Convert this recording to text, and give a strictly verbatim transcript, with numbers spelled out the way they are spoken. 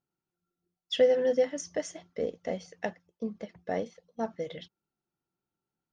Trwy ddefnyddio hysbysebu daeth ag undebaeth lafur i'r dref.